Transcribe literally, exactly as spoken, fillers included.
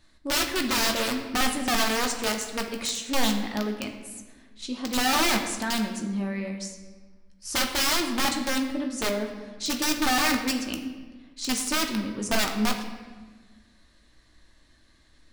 Like her daughter, Missus R was dressed with extreme elegance. She had enormous diamonds in her ears. So far as Winterbourne could observe, she gave no greeting. She certainly was not looking.